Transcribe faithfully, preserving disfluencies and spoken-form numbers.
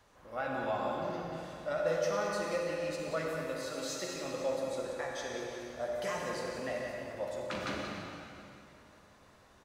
Uh, they're trying to get the yeast away from the sort of sticking on the bottom so that it actually uh, gathers at the neck.